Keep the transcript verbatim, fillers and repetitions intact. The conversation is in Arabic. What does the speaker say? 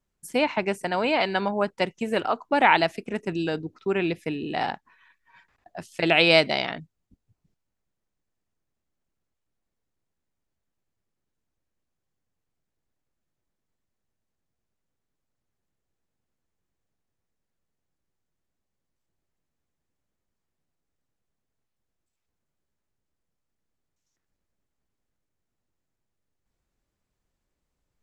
بس هي حاجة ثانوية، إنما هو التركيز الأكبر على فكرة الدكتور اللي في ال- في العيادة يعني.